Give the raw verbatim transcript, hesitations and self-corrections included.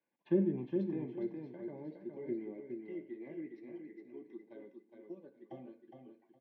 selline süsteem paistis väga hästi toimivat, keegi ei närvitsenud ega tuututanud, oodati, kannatati.